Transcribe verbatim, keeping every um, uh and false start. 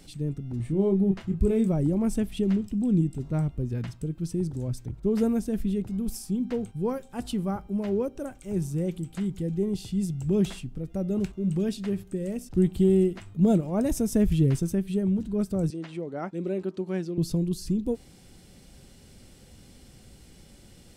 dentro do jogo e por aí vai. E é uma C F G muito bonita, tá, rapaziada? Espero que vocês gostem. Tô usando a C F G aqui do Simple. Vou ativar uma outra exec aqui, que é D N X Boost, pra tá dando um boost de F P S, porque, mano, olha essa C F G. Essa C F G é muito gostosinha de jogar. Lembrando que eu tô com a resolução do Simple.